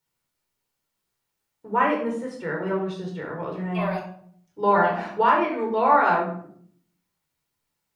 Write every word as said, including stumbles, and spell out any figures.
Why didn't the sister, the older sister what was her name? Laura. Laura. Laura. Why didn't Laura